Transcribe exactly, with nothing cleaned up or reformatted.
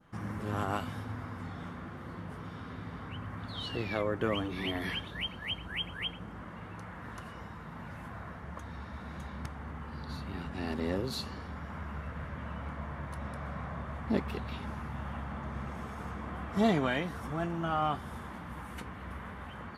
And, uh, see how we're doing here. See how that is. Okay. Anyway, when uh,